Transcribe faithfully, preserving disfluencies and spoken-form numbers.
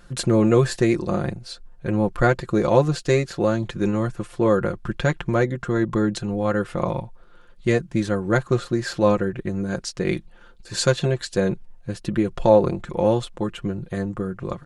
States know no state lines, and while practically all the states lying to the north of Florida protect migratory birds and waterfowl, yet these are recklessly slaughtered in that state to such an extent as to be appalling to all sportsmen and bird lovers.